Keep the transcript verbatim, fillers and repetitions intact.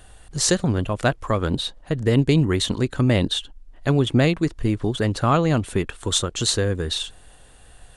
The settlement of that province had then been recently commenced, and was made with peoples entirely unfit for such a service.